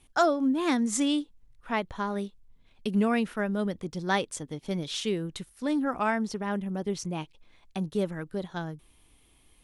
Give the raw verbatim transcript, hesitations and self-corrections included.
"Oh, Mamsie!" cried Polly, ignoring for a moment the delights of the finished shoe, to fling her arms around her mother's neck and give her a good hug.